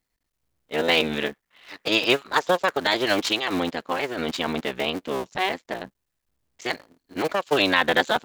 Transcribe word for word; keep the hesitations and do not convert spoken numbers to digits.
Eu lembro. E, e a sua faculdade não tinha muita coisa? Não tinha muito evento, festa? Você nunca foi em nada da sua